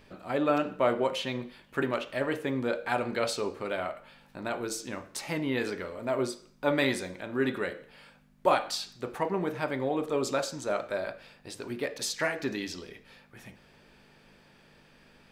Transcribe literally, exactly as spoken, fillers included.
I learned by watching pretty much everything that Adam Gusso put out, and that was, you know, ten years ago, and that was amazing and really great. But the problem with having all of those lessons out there is that we get distracted easily. We think,